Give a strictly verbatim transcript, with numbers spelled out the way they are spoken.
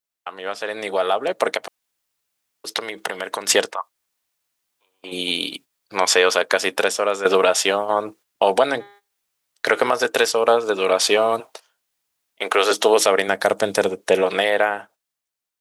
a mí va a ser inigualable porque justo mi primer concierto y no sé, o sea, casi tres horas de duración, o bueno, creo que más de tres horas de duración. Incluso estuvo Sabrina Carpenter de telonera.